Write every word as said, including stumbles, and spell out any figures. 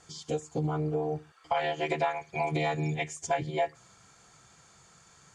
Das Kommando. Eure Gedanken werden extrahiert.